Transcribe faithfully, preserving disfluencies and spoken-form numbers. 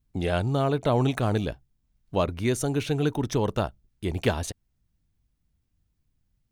ഞാൻ നാളെ ടൗണിൽ കാണില്ല. വർഗീയ സംഘർഷങ്ങളെക്കുറിച്ചോർത്താ എനിക്ക് ആശങ്ക.